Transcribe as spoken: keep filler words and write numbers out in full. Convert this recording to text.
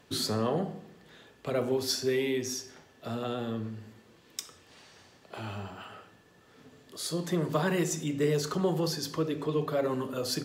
para vocês. Uh, uh, só tem várias ideias como vocês podem colocar o